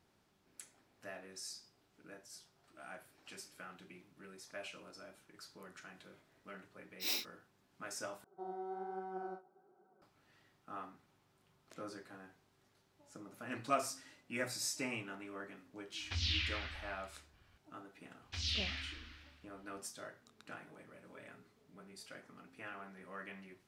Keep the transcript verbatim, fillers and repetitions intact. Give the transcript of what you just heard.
that is, that's, I've just found to be really special as I've explored trying to learn to play bass for myself. Um, those are kind of some of the fun. And plus, you have sustain on the organ, which you don't have on the piano. So yeah. You know, notes start dying away right away on when you strike them on a piano. And the organ, you